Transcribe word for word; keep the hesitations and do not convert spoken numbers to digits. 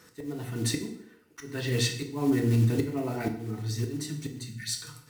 El sistema defensiu protegeix igualment l'interior elegant d'una residència amb principesca.